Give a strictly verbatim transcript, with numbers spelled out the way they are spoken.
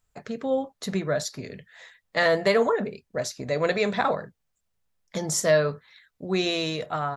people to be rescued, and they don't want to be rescued. They want to be empowered. And so we uh,